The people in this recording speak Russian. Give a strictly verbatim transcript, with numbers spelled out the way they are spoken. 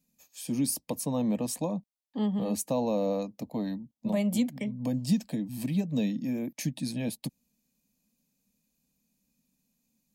всю жизнь с пацанами росла, угу. стала такой... Ну, бандиткой. Бандиткой, вредной, чуть, извиняюсь,